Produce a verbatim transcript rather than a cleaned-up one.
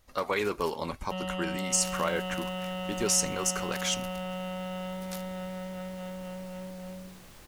available on a public release prior to Video Singles Collection.